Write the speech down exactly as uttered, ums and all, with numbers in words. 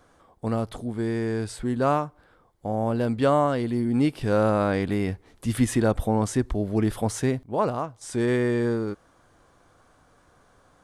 On a trouvé celui-là, on l'aime bien, il est unique, euh, il est difficile à prononcer pour vous les Français. Voilà, c'est...